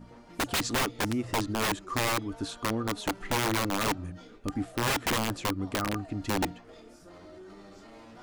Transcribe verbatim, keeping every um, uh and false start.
Mickey's looked beneath his nose curled with the scorn of superior enlightenment, but before he could answer, McGowan continued.